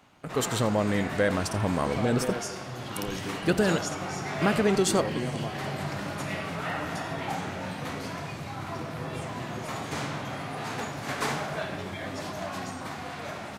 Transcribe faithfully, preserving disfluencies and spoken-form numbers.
koska se on vaan niin veemäistä hommaa mun mielestä. Joten mä kävin tuossa...